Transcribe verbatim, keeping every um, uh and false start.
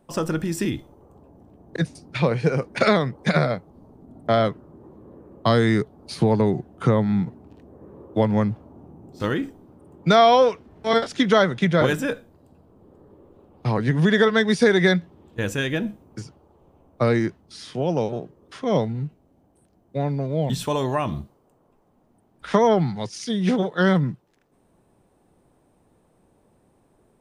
out to the P C. It's oh yeah. uh, I swallow cum one one. Sorry? No, oh, let's keep driving. Keep driving. What is it? Oh, you're really gonna make me say it again? Yeah, say it again. It's, I swallow cum one one. You swallow rum. Cum, C U M.